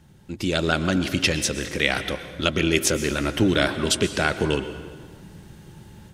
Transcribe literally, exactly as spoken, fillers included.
Davanti alla magnificenza del creato, la bellezza della natura, lo spettacolo